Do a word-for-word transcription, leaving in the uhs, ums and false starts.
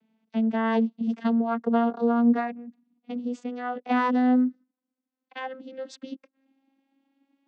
And God, he come walk about a long garden, and he sing out, Adam. Adam, he no speak.